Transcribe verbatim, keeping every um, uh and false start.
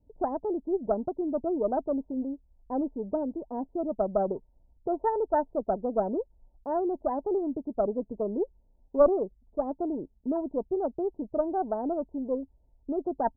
చేపలికి గంట కిందట ఎలా తెలిసింది అని సిద్ధాంతి ఆశ్చర్యపడ్డాడు. తుఫాను కాస్త తగ్గగానే ఆయన చేపలి ఇంటికి పరిగెత్తుకెళ్ళి, ఒరే చేపలి, నువ్వు చెప్పినట్టే చిత్రంగా వాన వచ్చిందే, నీకు తప్ప